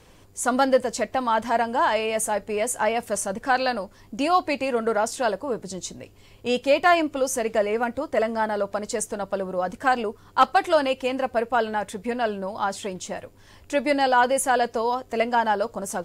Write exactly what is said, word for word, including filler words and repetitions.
సంబంధిత చట్టం ఆధారంగా ఐఏఎస్, ఐపీఎస్, ఐఎఫ్ఎస్ అధికారులను డీఓపీటీ రెండు రాష్ట్రాలకు విభజించింది. ఈ కేటాయింపులు సరిగా లేవంటూ తెలంగాణలో పనిచేస్తున్న పలువురు అధికారులు అప్పట్లోనే కేంద్ర పరిపాలనా ట్రిబ్యునల్ను ఆశ్రయించారు. ట్రిబ్యునల్ ఆదేశాలతో తెలంగాణలో కొనసాగుతుంది.